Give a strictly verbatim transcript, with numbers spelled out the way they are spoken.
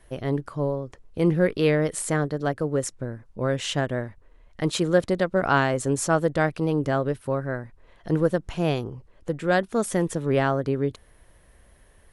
and cold. In her ear it sounded like a whisper or a shudder, and she lifted up her eyes and saw the darkening dell before her, and with a pang, the dreadful sense of reality returned.